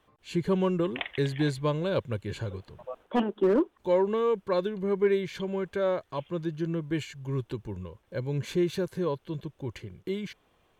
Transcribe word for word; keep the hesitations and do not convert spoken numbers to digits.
শিখা মণ্ডল, SBS বাংলায় আপনাকে স্বাগত। Thank you. করোনা প্রাদুর্ভাবের এই সময়টা আপনাদের জন্য বেশ গুরুত্বপূর্ণ এবং সেই সাথে অত্যন্ত কঠিন। এই